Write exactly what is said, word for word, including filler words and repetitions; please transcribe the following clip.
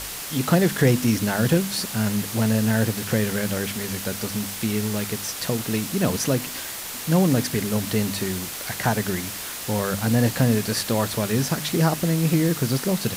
You kind of create these narratives, and when a narrative is created around Irish music that doesn't feel like it's totally, you know, it's like no one likes being lumped into a category, or and then it kind of distorts what is actually happening here, because there's lots of